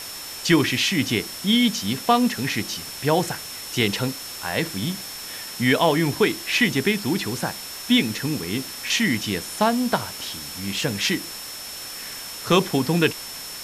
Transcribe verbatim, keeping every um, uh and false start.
就是世界一级方程式锦标赛，简称 F 一，与奥运会、世界杯足球赛并称为世界三大体育盛事。和普通的